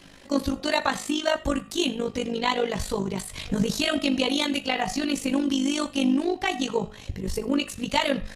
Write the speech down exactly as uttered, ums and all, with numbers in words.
Constructora pasiva, ¿por qué no terminaron las obras? Nos dijeron que enviarían declaraciones en un video que nunca llegó, pero según explicaron,